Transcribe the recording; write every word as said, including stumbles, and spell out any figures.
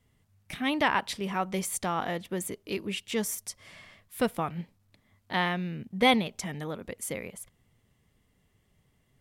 kind of actually how this started was it, it was just for fun. Um, then it turned a little bit serious.